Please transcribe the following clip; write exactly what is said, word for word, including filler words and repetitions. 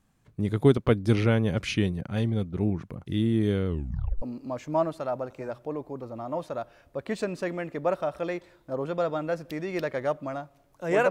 Не какое-то поддержание общения, а именно дружба. И ماشومان سره بلکې د خپل کور د زنانو سره په کچن سیګمنټ کې برخه اخلي روزه بر باندې سي تیریږي لکه غپ مړه یار